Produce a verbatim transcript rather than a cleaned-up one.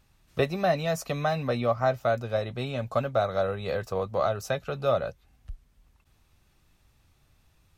بدین معنی است که من و یا هر فرد غریبه‌ای امکان برقراری ارتباط با عروسک را دارد.